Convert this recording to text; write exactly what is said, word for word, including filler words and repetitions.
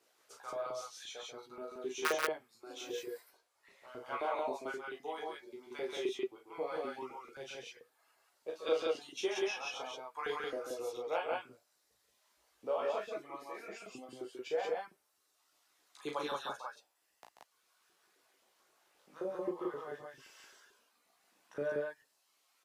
Сейчас мы различаем, значит, канал с моей имитацией, бывает, может начать. Это даже не челлендж, а проявляется сразу, правильно? Давай сейчас демонстрируем, что мы все изучаем и пойдем копать. Так.